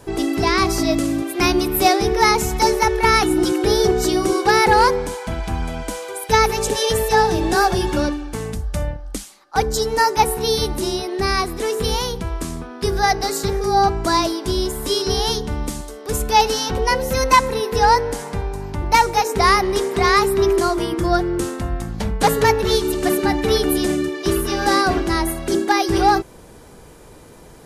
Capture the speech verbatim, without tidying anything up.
И пляшет с нами целый класс. Что за праздник нынче у ворот? Сказочный, веселый Новый год. Очень много среди нас друзей. Ты в ладоши хлопай веселей. Пусть скорее к нам сюда придет долгожданный праздник Новый год. Посмотрите, посмотрите, весело у нас и поет.